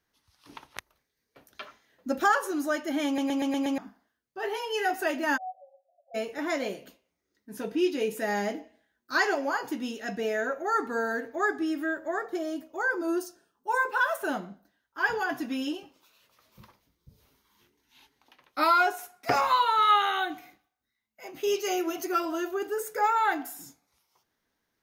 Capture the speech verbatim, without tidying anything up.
The possums like to hang, hang, hang, hang, hang, but hanging upside down a headache. And so P J said, I don't want to be a bear or a bird or a beaver or a pig or a moose or a possum. I want to be a skunk. And P J went to go live with the skunks.